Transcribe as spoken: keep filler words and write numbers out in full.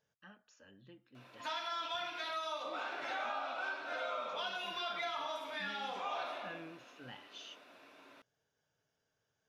Absolutely desperate. Own flesh.